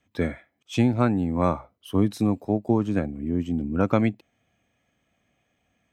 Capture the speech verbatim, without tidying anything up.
で、真犯人はそいつの高校時代の友人の村上って